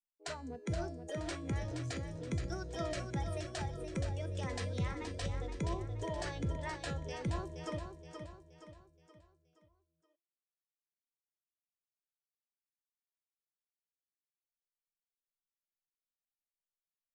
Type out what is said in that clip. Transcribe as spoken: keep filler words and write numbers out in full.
Como tú, tú, tú, tú, yo que a mi llama de cucu en un rato de mucu.